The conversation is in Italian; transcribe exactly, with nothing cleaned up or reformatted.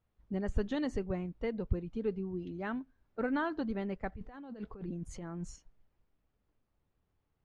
Nella stagione seguente, dopo il ritiro di William, Ronaldo divenne capitano del Corinthians.